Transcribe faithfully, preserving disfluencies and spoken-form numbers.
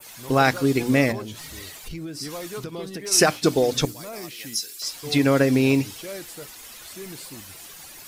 black leading man, he was the most acceptable to white audiences. Do you know what I mean?